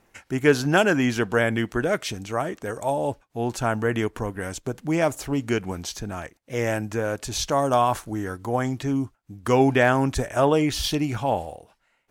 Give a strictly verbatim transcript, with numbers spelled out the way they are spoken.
because none of these are brand new productions, right? They're all old-time radio programs, but we have three good ones tonight. And uh, to start off, we are going to go down to L A City Hall